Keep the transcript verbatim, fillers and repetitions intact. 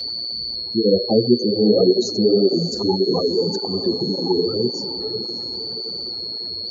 Yeah, five years ago I was still in school, I went to school to do my O levels.